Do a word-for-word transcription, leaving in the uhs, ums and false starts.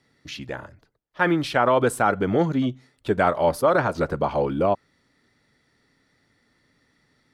نوشیدند. همین شراب سر به مهری که در آثار حضرت بهاءالله